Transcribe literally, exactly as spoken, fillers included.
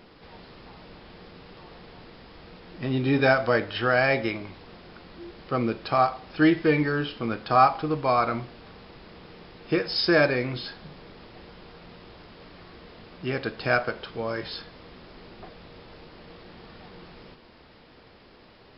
And you do that by dragging from the top, three fingers from the top to the bottom. Hit settings. You have to tap it twice.